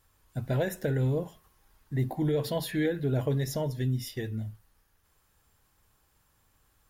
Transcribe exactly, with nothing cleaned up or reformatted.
Apparaissent alors les couleurs sensuelles de la Renaissance vénitienne.